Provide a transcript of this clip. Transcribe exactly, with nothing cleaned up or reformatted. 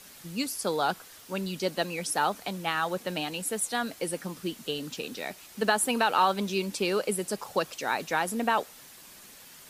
used to look when you did them yourself, and now with the Mani system is a complete game changer. The best thing about Olive and June too is it's a quick dry. Dries in about